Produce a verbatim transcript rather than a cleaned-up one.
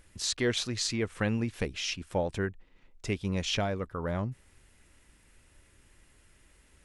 Scarcely see a friendly face, she faltered, taking a shy look around.